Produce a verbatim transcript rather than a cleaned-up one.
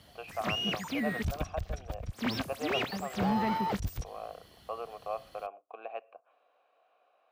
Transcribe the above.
تشفع عندنا وكده، بس انا حاسس ان ده بيبقى هو صادر متوفرة من كل حتة.